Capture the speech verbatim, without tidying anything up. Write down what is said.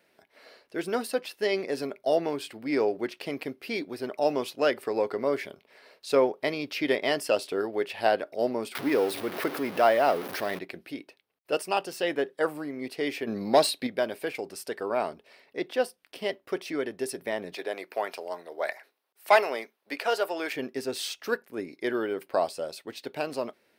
There's no such thing as an almost wheel which can compete with an almost leg for locomotion, so any cheetah ancestor which had almost wheels would quickly die out trying to compete. That's not to say that every mutation must be beneficial to stick around, it just can't put you at a disadvantage at any point along the way. Finally, because evolution is a strictly iterative process which depends on